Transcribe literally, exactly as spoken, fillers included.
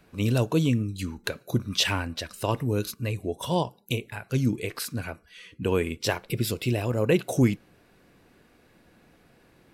นี้เราก็ยังอยู่กับคุณชาญจาก ThoughtWorks ในหัวข้อ เอ ไอ ก็ ยู เอ็กซ์ นะครับโดยจากเอพิโซดที่แล้วเราได้คุย